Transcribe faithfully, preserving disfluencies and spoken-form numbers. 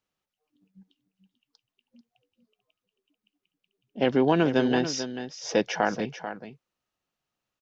Every one of them, miss, said Charley.